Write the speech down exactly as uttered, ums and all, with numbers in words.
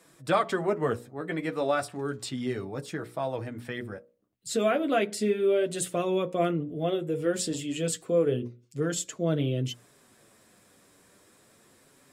Doctor Woodworth, we're going to give the last word to you. What's your follow him favorite? So I would like to uh, just follow up on one of the verses you just quoted, verse twenty. And